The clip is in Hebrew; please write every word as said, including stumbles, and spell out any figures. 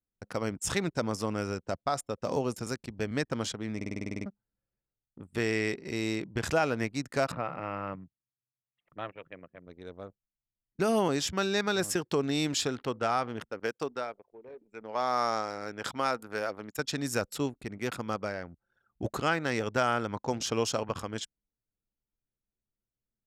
כמה הם צריכים את המזון הזה, את הפסטה, את האורז הזה, כי באמת המשאבים נגמרים. ובכלל, אני אגיד ככה... מה הם שולחים לכם להגיד אבל? לא, יש מלא מלא סרטונים של תודעה ומכתבי תודעה וכו', זה נורא נחמד, אבל מצד שני זה עצוב, כי אני אגיד לך מה הבעיה היום. אוקראינה ירדה למקום שלוש, ארבע, חמש